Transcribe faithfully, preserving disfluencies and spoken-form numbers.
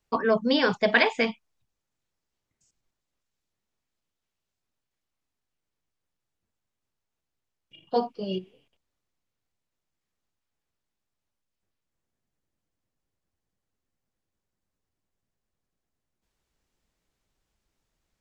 los míos, ¿te parece? Ok,